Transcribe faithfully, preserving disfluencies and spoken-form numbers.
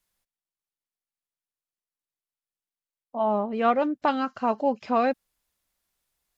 어, 여름방학하고 겨울